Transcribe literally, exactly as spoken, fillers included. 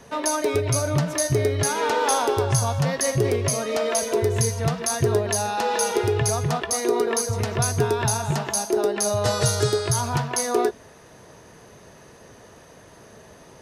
মনি করুছে লীলা সতে দেখি করি অতি চোখাডোলা জগতে উড়ছে বাতাস কাতল